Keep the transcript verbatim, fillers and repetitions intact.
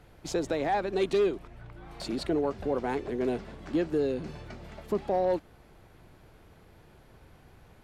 He says they have it, and they do. So he's going to work quarterback. They're going to give the football